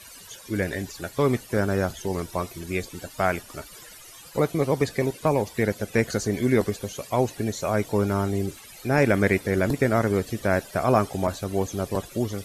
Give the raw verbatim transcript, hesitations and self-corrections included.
Ylen entisenä toimittajana ja Suomen Pankin viestintäpäällikkönä. Olet myös opiskellut taloustiedettä Texasin yliopistossa Austinissa aikoinaan, niin näillä meriteillä, miten arvioit sitä, että Alankomaissa vuosina